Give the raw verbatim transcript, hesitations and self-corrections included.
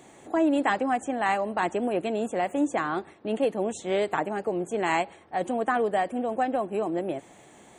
欢迎您打电话进来，我们把节目也跟您一起来分享。您可以同时打电话给我们进来，呃，中国大陆的听众观众可以我们的免。